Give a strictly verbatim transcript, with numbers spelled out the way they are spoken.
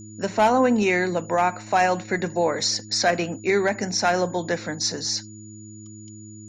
The following year, LeBrock filed for divorce, citing irreconcilable differences.